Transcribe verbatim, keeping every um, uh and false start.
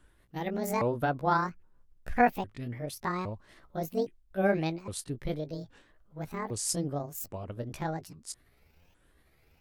Mademoiselle Vaubois, perfect in her style, was the ermine of stupidity, without a single spot of intelligence.